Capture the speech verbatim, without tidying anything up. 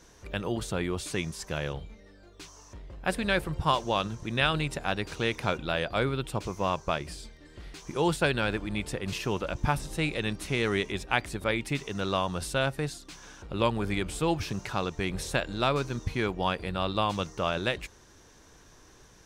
and also your scene scale. As we know from part one, we now need to add a clear coat layer over the top of our base. We also know that we need to ensure that opacity and interior is activated in the llama surface, along with the absorption colour being set lower than pure white in our llama dielectric.